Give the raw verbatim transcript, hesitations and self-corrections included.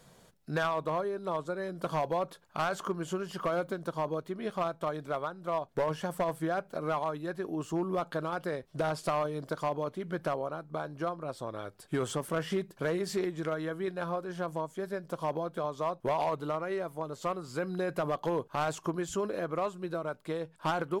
نهادهای ناظر انتخابات از کمیسیون شکایات انتخاباتی می‌خواهد تا این روند را با شفافیت، رعایت اصول و قناعت دسته‌های انتخاباتی بتواند به انجام رساند. یوسف رشید، رئیس اجرایی نهاد شفافیت انتخابات آزاد و عادلانه افغانستان، ضمن توقع از کمیسیون ابراز می‌دارد که هر دو